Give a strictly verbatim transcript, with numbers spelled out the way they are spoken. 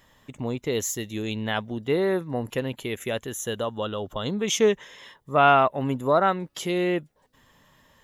محیط استدیویی نبوده ممکنه کیفیت صدا بالا و پایین بشه و امیدوارم که